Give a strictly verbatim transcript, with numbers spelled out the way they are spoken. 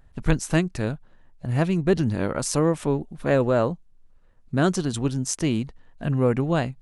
The prince thanked her, and having bidden her a sorrowful farewell, mounted his wooden steed and rode away.